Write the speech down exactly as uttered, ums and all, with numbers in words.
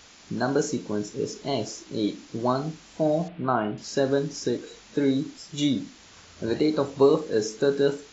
Number sequence is S eight one four nine seven six three G. And the date of birth is thirtieth